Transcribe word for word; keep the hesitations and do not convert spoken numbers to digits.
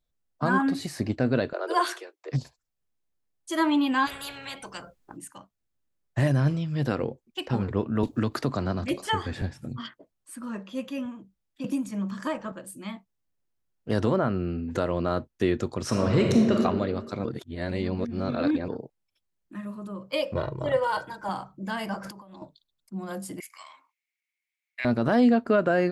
半年過ぎたぐらいかな、でも付き合って。ちなみに何人目とかなんですか？え、何人目だろう。結構多分 ろく, ろくとかななとかそういうじゃないですかね。あ、すごい経験、経験値の高い方ですね。いや、どうなんだろうなっていうところ、その平均とかあんまり分からないので、いやね、読むながらやろう。なるほど。え、まあまあ、それはなんか大学とかの友達ですか？なんか大学は大